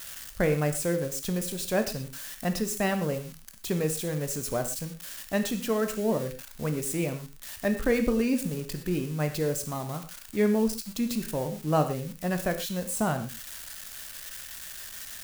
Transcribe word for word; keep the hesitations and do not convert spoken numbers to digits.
Pray my service to Mister Stretton and his family, to Mister and Missus Weston, and to George Ward, when you see him, and pray believe me to be, my dearest mamma, your most dutiful, loving, and affectionate son,